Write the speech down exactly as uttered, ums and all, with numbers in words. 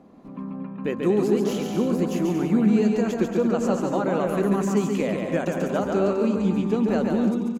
Pe douăzeci și douăzeci și unu iulie te așteptăm la satul mare la ferma Seike. De această dată îi invităm pe adulți